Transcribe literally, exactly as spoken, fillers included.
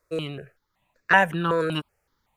And I've known